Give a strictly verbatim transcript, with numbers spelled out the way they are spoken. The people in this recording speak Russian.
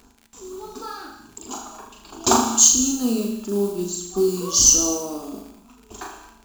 включи на ютубе вспыша